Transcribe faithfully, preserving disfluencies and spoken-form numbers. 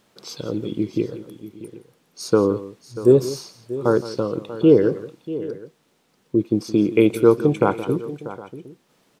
sound that you hear. So this heart sound here, we can see atrial contraction,